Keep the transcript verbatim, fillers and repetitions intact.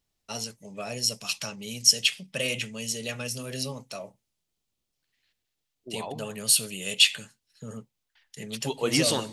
Casa com vários apartamentos. É tipo um prédio, mas ele é mais na horizontal. Tempo Uau. da União Soviética. Tem muita Tipo, coisa horizon... lá.